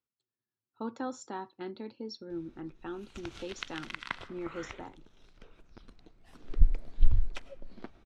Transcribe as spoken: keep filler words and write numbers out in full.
Hotel staff entered his room and found him face down, near his bed.